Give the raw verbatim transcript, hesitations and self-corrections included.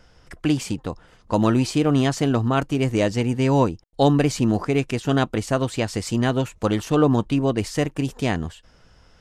explícito, como lo hicieron y hacen los mártires de ayer y de hoy, hombres y mujeres que son apresados y asesinados por el solo motivo de ser cristianos.